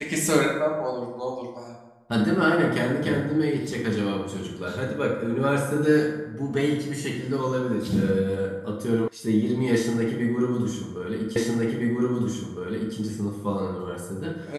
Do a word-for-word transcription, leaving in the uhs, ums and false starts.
İkisi öğretmen mi olur? Ne olur falan. Ha değil mi? Aynen kendi kendime eğitecek acaba bu çocuklar. Hadi bak üniversitede bu belki bir şekilde olabilir. Ee, atıyorum işte yirmi yaşındaki bir grubu düşün böyle. iki yaşındaki bir grubu düşün böyle. İkinci sınıf falan üniversitede.